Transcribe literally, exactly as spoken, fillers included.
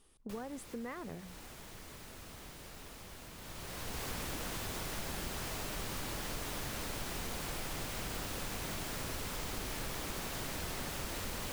What is the matter?